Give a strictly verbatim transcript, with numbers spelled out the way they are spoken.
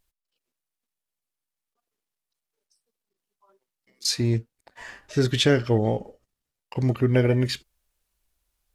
Sí, se escucha como, como que una gran experiencia.